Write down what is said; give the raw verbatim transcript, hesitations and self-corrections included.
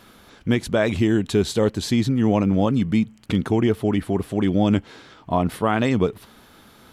Mixed bag here to start the season. You're one and one. You beat Concordia forty-four to forty-one on Friday, but